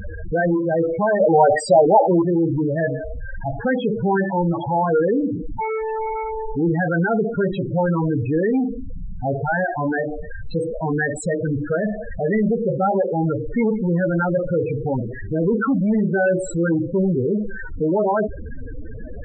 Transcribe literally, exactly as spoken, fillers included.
they, they play it like so. What we'll do is we have a pressure point on the high E, we have another pressure point on the G, okay, on that, just on that second fret, and then just above it on the fifth we have another pressure point. Now we could use those three fingers, but what I